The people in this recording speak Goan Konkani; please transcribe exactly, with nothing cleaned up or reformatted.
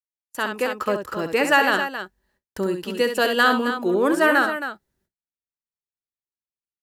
सामकें खतखतें जालां, थंय कितें चल्लां म्हूण कोण जाणा.